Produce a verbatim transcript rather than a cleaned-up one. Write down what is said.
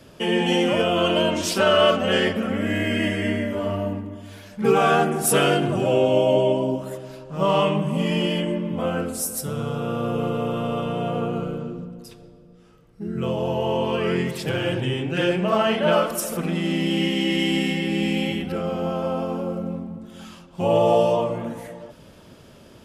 Sterne glühen, glänzen hoch am Himmelszelt. Leuchten in den Weihnachtsfrieden, horch,